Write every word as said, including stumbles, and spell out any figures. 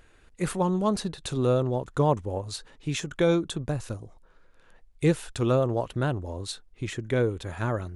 If one wanted to learn what God was, he should go to Bethel. If to learn what man was, he should go to Haran.